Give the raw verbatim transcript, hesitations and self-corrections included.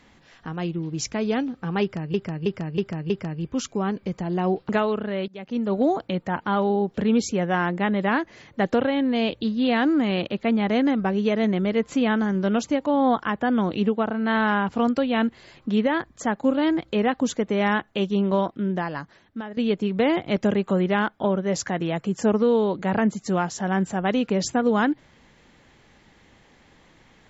Amairu Bizkaian, amaika gika gika gika gika Gipuzkoan eta lau gaur e, jakin dugu eta hau primizia da ganera. Datorren e, hilean e, ekainaren bagilaren emeretzian Donostiako Atano hirugarrena frontoian gida txakurren erakusketea egingo dala. Madriletik be etorriko dira ordezkariak. Hitzordu garrantzitsua zalantza barik estatuan